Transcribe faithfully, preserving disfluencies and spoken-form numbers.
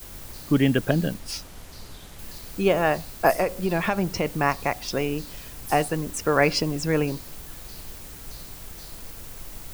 good independence. Yeah, uh, you know, having Ted Mack actually as an inspiration is really important.